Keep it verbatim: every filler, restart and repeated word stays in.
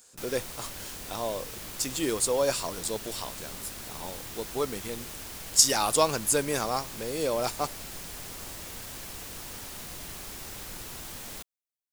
对不对啊？然后情绪有时候会好，有时候不好这样子。然后我不会每天假装很正面，好吗？没有啦。